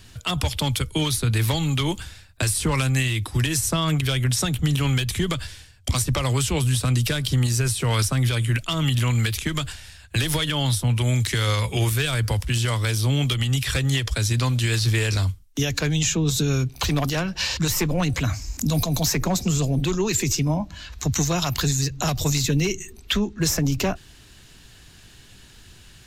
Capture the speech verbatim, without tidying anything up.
Importante hausse des ventes d'eau. Sur l'année écoulée, cinq virgule cinq millions de mètres cubes. Principale ressource du syndicat qui misait sur cinq virgule un millions de mètres cubes. Les voyants sont donc euh, au vert et pour plusieurs raisons. Dominique Régnier, présidente du S V L. Il y a quand même une chose primordiale, le Cébron est plein. Donc en conséquence, nous aurons de l'eau effectivement pour pouvoir approvisionner tout le syndicat.